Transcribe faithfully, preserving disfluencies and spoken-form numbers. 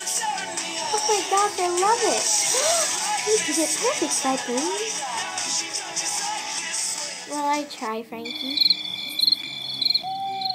Oh my gosh, I love it! You did it perfect, Viper. Well, I try, Frankie.